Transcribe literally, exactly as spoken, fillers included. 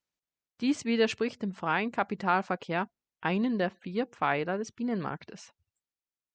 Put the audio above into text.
Dies widerspricht dem freien Kapitalverkehr, einem der vier Pfeiler des Binnenmarktes.